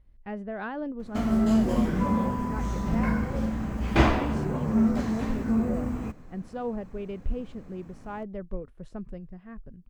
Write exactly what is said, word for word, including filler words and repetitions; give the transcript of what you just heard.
As their island was underwater, not get back, these speeders had no place to go, and so had waited patiently beside their boat for something to happen.